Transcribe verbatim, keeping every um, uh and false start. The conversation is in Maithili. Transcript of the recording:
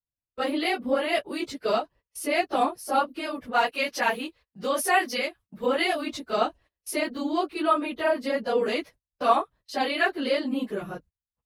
पहिले भोरे उठि कऽ से तँ सबके उठबाके चाही, दोसर जे भोरे उठि कऽ से दूओ किलोमीटर जे दौड़थि तँ शरीरक लेल नीक रहत।